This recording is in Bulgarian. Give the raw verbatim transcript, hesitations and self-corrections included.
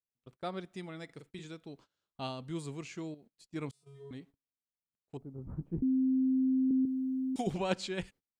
пред камерите, има ли някакъв пич, дето а, бил завършил, цитирам стадиони, каквото и да значи. Обаче